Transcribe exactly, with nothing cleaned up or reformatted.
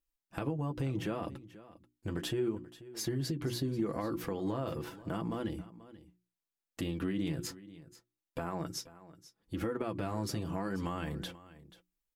Have a well-paying job. Number two, seriously pursue your art for love, not money. The ingredients. Balance. You've heard about balancing heart and mind.